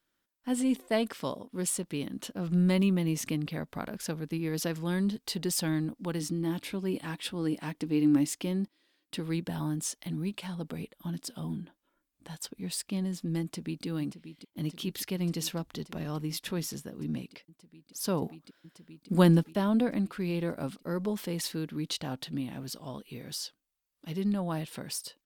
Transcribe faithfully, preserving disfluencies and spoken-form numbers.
As a thankful recipient of many, many skincare products over the years, I've learned to discern what is naturally actually activating my skin to rebalance and recalibrate on its own. That's what your skin is meant to be doing, and it keeps getting disrupted by all these choices that we make. So, when the founder and creator of Herbal Face Food reached out to me, I was all ears. I didn't know why at first.